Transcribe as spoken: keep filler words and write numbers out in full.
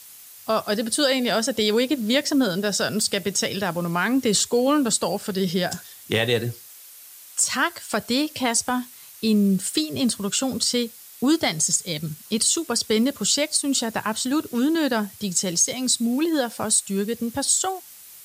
Og, og det betyder egentlig også, at det er jo ikke virksomheden, der sådan skal betale et abonnement. Det er skolen, der står for det her. Ja, det er det. Tak for det, Kasper. En fin introduktion til uddannelsesappen. Et super spændende projekt, synes jeg, der absolut udnytter digitaliseringens muligheder for at styrke den person,